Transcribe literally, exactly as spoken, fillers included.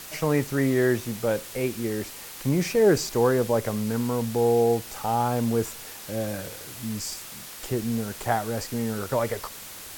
Professionally three years, but eight years. Can you share a story of like a memorable time with uh, these kitten or cat rescuing, or like a